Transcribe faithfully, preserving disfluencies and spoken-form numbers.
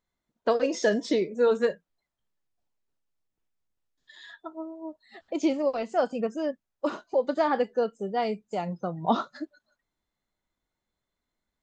抖音神曲是不是？哦，哎，其实我也是有听，可是我我不知道他的歌词在讲什么。